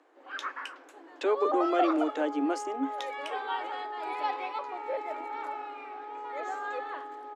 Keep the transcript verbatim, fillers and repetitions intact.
Togo ɗo mari motaji masin.